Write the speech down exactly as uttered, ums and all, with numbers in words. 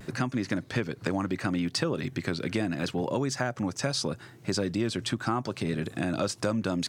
The company's going to pivot. They want to become a utility because, again, as will always happen with Tesla, his ideas are too complicated, and us dum-dums